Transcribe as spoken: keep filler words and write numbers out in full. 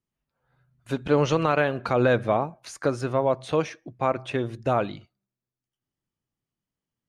"Wyprężona ręka lewa wskazywała coś uparcie w dali."